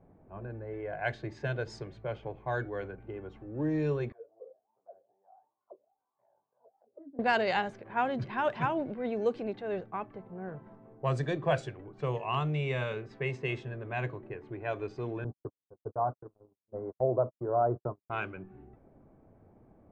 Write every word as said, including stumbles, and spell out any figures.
And they uh, actually sent us some special hardware that gave us really good. I've got to ask, how did how how were you looking at each other's optic nerve? Well, it's a good question. So on the uh, space station in the medical kits, we have this little instrument that the doctor may hold up to your eye sometime, and